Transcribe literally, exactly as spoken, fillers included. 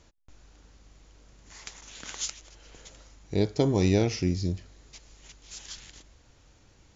это моя жизнь